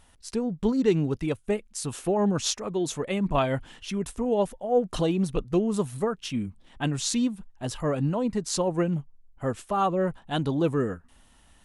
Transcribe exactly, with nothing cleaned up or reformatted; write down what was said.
Still bleeding with the effects of former struggles for empire, she would throw off all claims but those of virtue, and receive as her anointed sovereign her father and deliverer.